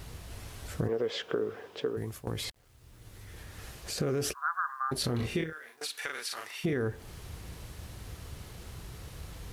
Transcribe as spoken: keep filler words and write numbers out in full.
for another screw to reinforce. So this lever mounts on here, and this pivots on here.